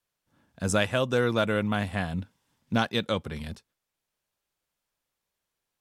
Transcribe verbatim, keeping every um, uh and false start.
As I held their letter in my hand, not yet opening it,